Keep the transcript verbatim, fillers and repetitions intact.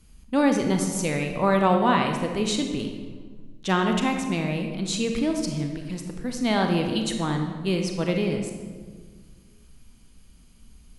Nor is it necessary or at all wise that they should be. John attracts Mary, and she appeals to him because the personality of each one is what it is.